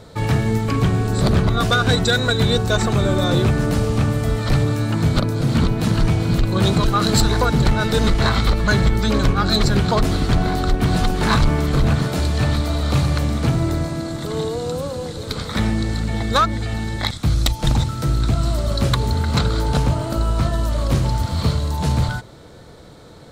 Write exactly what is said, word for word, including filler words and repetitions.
So mga bahay dyan, maliliit kaso malalayo. Kunin ko ang aking cellphone. Yan nandun, may din yung aking cellphone. Look!